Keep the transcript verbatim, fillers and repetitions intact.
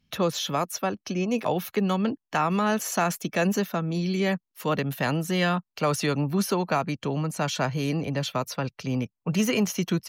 TuS Schwarzwaldklinik aufgenommen. Damals saß die ganze Familie vor dem Fernseher. Klaus-Jürgen Wusso, Gabi Dom und Sascha Hehn in der Schwarzwaldklinik. Und diese Institution